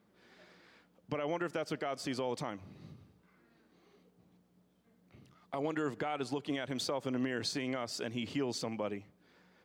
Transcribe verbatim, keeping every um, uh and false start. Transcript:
But I wonder if that's what God sees all the time. I wonder if God is looking at himself in a mirror, seeing us, and he heals somebody